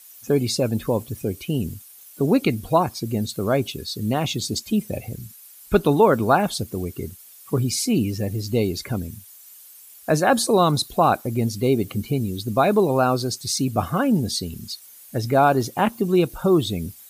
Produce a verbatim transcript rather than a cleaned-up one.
thirty-seven, twelve to thirteen. The wicked plots against the righteous and gnashes his teeth at him. But the Lord laughs at the wicked, for he sees that his day is coming. As Absalom's plot against David continues, the Bible allows us to see behind the scenes as God is actively opposing